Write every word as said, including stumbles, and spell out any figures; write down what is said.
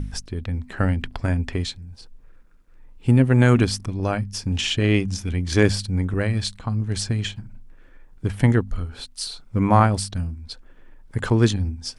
nested in currant plantations. He never noticed the lights and shades that exist in the grayest conversation, the finger posts, the milestones, the collisions,